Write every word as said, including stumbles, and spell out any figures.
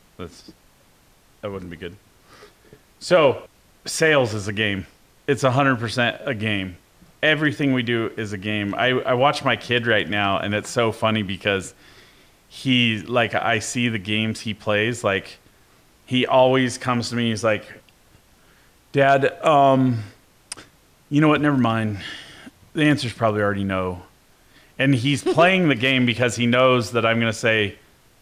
That's that wouldn't be good. So, sales is a game. It's one hundred percent a game. Everything we do is a game. I, I watch my kid right now, and it's so funny because he, like, I see the games he plays. Like, he always comes to me. He's like, Dad, um, you know what? Never mind. The answer's probably already no. And he's playing the game because he knows that I'm going to say,